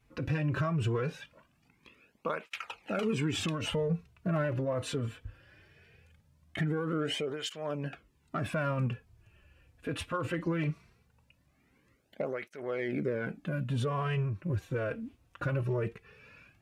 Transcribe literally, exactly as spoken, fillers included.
the pen comes with. But I was resourceful, and I have lots of converters, so this one I found fits perfectly. I like the way the uh, design with that kind of like